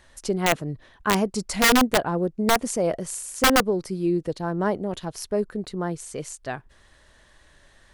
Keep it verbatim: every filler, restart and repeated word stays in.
in heaven, I had determined that I would never say a syllable to you that I might not have spoken to my sister.